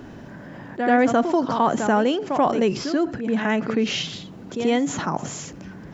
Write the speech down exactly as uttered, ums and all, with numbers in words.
There is a food court selling Frog Leg Soup behind Christian's house.